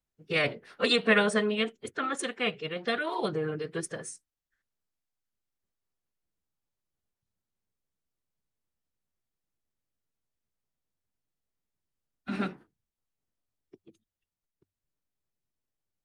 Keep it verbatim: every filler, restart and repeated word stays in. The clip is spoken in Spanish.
diario. Oye, pero San Miguel está más cerca de Querétaro o de donde tú estás. Ajá.